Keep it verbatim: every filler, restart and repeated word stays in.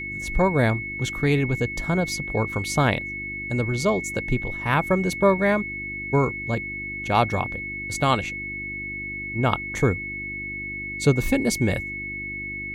This program was created with a ton of support from science, and the results that people have from this program were, like, jaw-dropping, astonishing. Not true. So the fitness myth